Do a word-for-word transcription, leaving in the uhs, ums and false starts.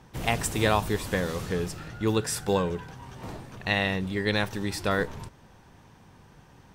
X to get off your Sparrow, because you'll explode and you're gonna have to restart.